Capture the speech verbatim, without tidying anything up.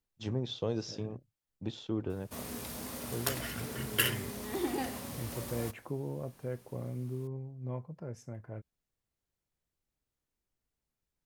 dimensões assim absurdas, né, cara? Pois é. Hipotético até quando não acontece, né, cara?